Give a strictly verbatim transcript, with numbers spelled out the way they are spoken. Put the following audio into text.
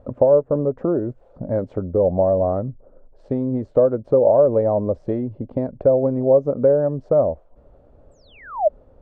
"Far from the truth," answered Bill Marline. "Seeing he started so early on the sea, he can't tell when he wasn't there himself."